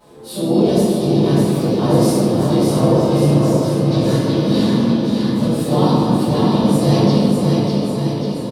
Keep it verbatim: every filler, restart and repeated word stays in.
So dass ich den ersten von außen auf das Haus von vorn, von vorn, Seite, Seite, Seite.